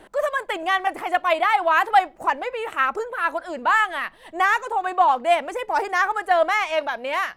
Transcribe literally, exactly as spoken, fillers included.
ก็ถ้ามันติดงานมันใครจะไปได้วะทำไมขวัญไม่มีหาพึ่งพาคนอื่นบ้างอะน้าก็โทรไปบอกเด็ไม่ใช่ปล่อยให้น้าเขามาเจอแม่เองแบบเนี้ย